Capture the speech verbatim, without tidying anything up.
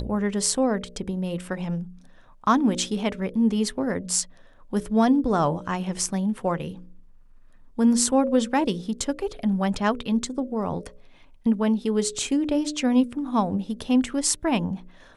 ordered a sword to be made for him, on which he had written these words, "With one blow I have slain forty." When the sword was ready, he took it and went out into the world, and when he was two days' journey from home, he came to a spring,